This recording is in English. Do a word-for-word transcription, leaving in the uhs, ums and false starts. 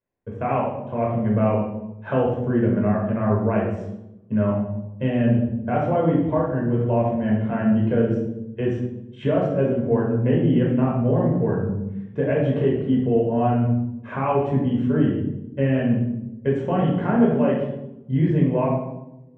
without talking about health freedom and our and our rights, you know? And that's why we've partnered with Law for Mankind because it's just as important, maybe if not more important, to educate people on how to be free. And it's funny, kind of like using law